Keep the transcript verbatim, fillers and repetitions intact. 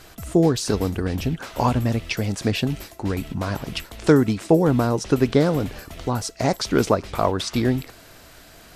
Four-cylinder engine, automatic transmission, great mileage, thirty-four miles to the gallon, plus extras like power steering,